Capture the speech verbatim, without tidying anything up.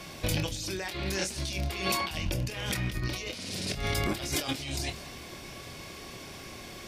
No slackness, keeping I down, yeah. Rasta music.